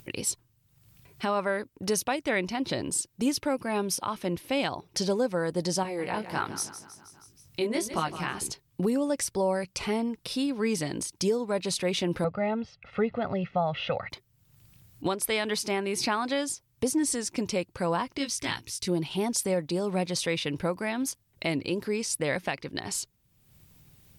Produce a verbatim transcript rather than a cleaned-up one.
However, despite their intentions, these programs often fail to deliver the desired outcomes. In this podcast, we will explore ten key reasons deal registration programs frequently fall short. Once they understand these challenges, businesses can take proactive steps to enhance their deal registration programs and increase their effectiveness.